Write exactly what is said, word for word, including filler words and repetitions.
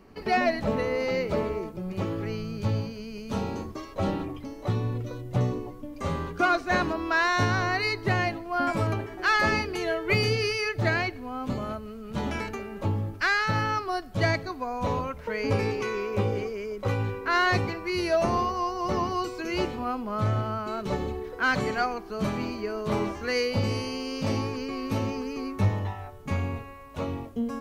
Daddy, take me free, 'cause I'm a mighty tight woman. I mean a real tight woman. I'm a jack of all trades. I can be your sweet woman. I can also be your slave.